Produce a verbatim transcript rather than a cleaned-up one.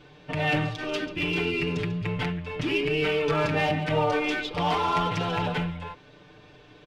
As could be, we were meant for each other.